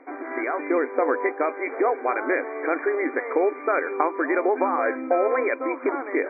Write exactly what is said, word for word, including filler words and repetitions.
The outdoor summer kickoff you don't want to miss. Country music, cold cider, unforgettable vibes, only at Beacon Skip.